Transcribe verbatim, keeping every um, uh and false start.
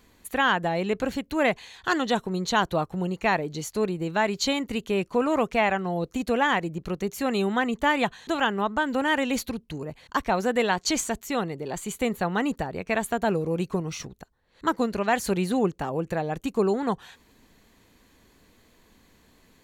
strada e le prefetture hanno già cominciato a comunicare ai gestori dei vari centri che coloro che erano titolari di protezione umanitaria dovranno abbandonare le strutture a causa della cessazione dell'assistenza umanitaria che era stata loro riconosciuta. Ma controverso risulta, oltre all'articolo uno,